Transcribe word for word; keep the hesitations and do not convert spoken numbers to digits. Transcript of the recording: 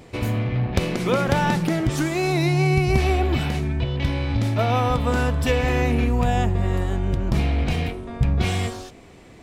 But I can dream of a day when